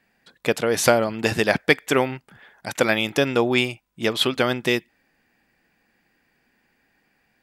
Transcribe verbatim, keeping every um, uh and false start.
que atravesaron desde la Spectrum hasta la Nintendo Wii y absolutamente